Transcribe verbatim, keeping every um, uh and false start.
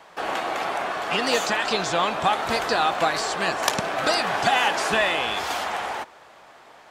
In the attacking zone, puck picked up by Smith. Big pad save.